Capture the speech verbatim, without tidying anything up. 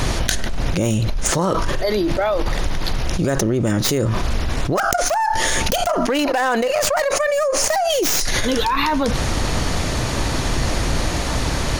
Game. Fuck. Eddie, bro. You got the rebound. Chill. What the fuck? Get the rebound, nigga. It's right in front of your face. Nigga, I have a...